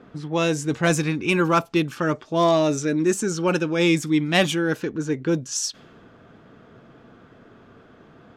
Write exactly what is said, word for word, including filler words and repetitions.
Was the president interrupted for applause, and this is one of the ways we measure if it was a good speech.